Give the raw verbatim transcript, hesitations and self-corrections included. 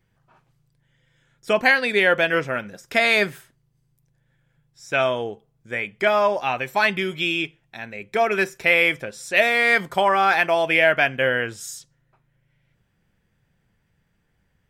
So apparently the Airbenders are in this cave. So they go, uh, they find Doogie, and they go to this cave to save Korra and all the Airbenders.